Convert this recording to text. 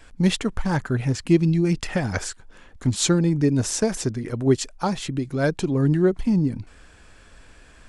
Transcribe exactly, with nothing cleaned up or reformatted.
Mister Packard has given you a task concerning the necessity of which I should be glad to learn your opinion.